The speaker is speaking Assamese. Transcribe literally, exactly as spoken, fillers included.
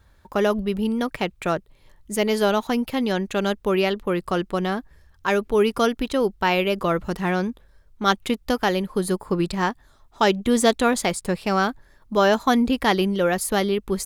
সকলক বিভিন্ন ক্ষেত্ৰত যেনে জনসংখ্যা নিয়ন্ত্ৰণত পৰিয়াল পৰিকল্পনা আৰু পৰিকল্পিত উপায়েৰে গৰ্ভধাৰণ, মাতৃত্বকালীন সুযোগ সুবিধা, সদ্যোজাতৰ স্বাস্থ্যসেৱা, বয়ঃসন্ধিকালীন ল'ৰা ছোৱালীৰ পুষ্টি